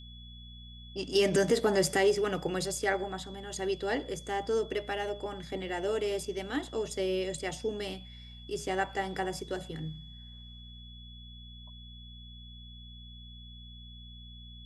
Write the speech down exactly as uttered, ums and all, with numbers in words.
Y, y entonces cuando estáis, bueno, como es así algo más o menos habitual, ¿está todo preparado con generadores y demás o se, o se asume y se adapta en cada situación?